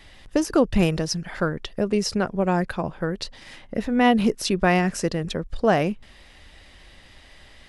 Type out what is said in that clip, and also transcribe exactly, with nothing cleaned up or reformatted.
Physical pain doesn't hurt, at least not what I call hurt. If a man hits you by accident or play,